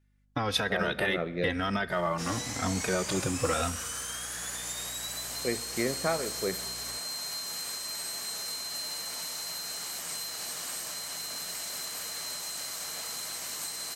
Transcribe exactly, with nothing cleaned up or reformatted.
Ah, o sea, que no, que, que no han acabado, ¿no? Aún queda otra temporada. Pues, quién sabe, pues.